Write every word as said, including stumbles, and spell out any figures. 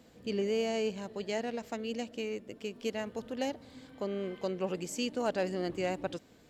Y la idea es apoyar a las familias que, que quieran postular con, con los requisitos a través de una entidad de patrocinio.